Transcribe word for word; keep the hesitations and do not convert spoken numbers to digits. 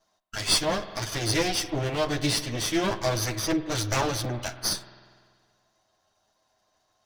Això afegeix una nova distinció als exemples d'au esmentats.